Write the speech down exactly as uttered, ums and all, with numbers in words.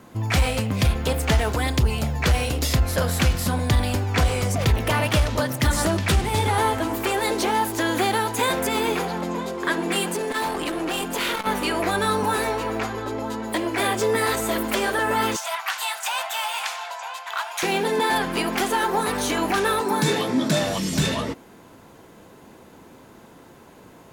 Hey, it's better when we wait. So sweet, so many ways. You gotta get what's coming. So give it up, I'm feeling just a little tempted. I need to know, you need to have you one-on-one. Imagine us, I feel the rush, yeah, I can't take it. I'm dreaming of you, cause I want you one-on-one.